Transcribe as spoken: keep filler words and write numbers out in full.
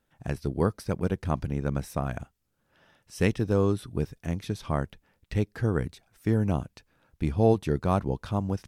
as the works that would accompany the Messiah. Say to those with anxious heart, take courage, fear not. Behold, your God will come with